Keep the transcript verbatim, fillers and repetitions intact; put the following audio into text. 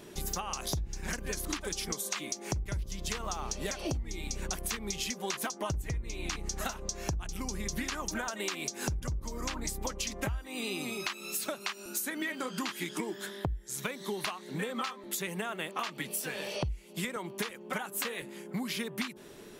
tvář hrdé skutečnosti. Každý dělá jak umí a chce mít život zaplacený, ha, a dluhy vyrovnaný, do koruny spočítaný. Jsem jednoduchý kluk, zvenkova nemám přehnané ambice, jenom té práce může být